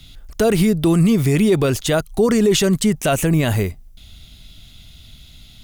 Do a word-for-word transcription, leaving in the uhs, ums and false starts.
तर ही दोन्ही व्हेरिएबल्सच्या कोरिलेशनची चाचणी आहे.